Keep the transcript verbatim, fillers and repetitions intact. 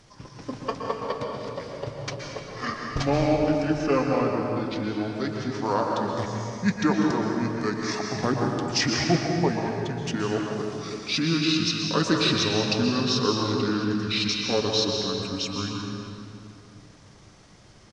Mom, if you found my new channel, thank you for acting. You don't know anything. I like the channel, my YouTube channel. She is, she's, I think she's on to us, I really do, because she's taught us sometimes whispering.